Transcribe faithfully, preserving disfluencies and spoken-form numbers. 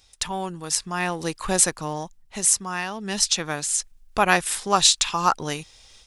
tone was mildly quizzical, his smile mischievous, but I flushed hotly.